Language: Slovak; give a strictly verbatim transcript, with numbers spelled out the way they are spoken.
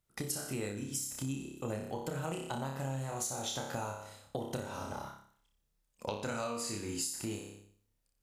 keď sa tie lístky len otrhali a nakrájala sa až taká otrhaná. Otrhal si lístky?